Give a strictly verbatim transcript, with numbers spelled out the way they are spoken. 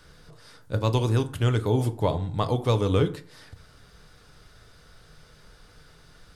Uh, waardoor het heel knullig overkwam, maar ook wel weer leuk.